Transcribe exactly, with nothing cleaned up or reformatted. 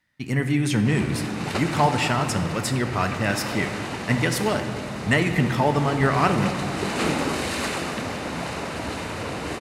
The interviews or news, you call the shots on what's in your podcast queue. And guess what? Now you can call them on your auto.